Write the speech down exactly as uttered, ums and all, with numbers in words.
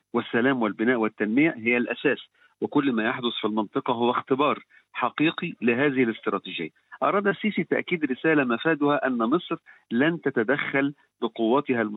والسلام والبناء والتنمية هي الأساس، وكل ما يحدث في المنطقة هو اختبار حقيقي لهذه الاستراتيجية. أراد السيسي تأكيد رسالة مفادها أن مصر لن تتدخل بقواتها